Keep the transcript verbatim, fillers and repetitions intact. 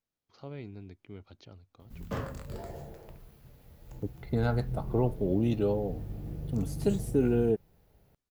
사회에 있는 느낌을 받지 않을까? 좀. 그렇긴 하겠다. 그러고 오히려 좀 스트레스를